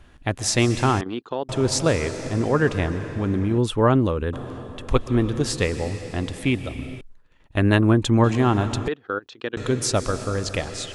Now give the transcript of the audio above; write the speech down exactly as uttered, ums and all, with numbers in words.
At the same time, he called to a slave and ordered him, when the mules were unloaded, to put them into the stable and to feed them, and then went to Morgiana to bid her to get a good supper for his guest.